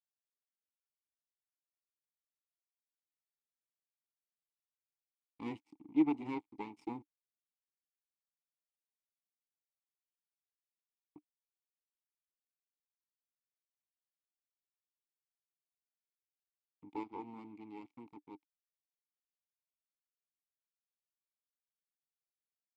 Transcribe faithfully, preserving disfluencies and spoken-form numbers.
Echt? Über die Hälfte, denkst du? Und doch irgendwann gehen die ja schon kaputt.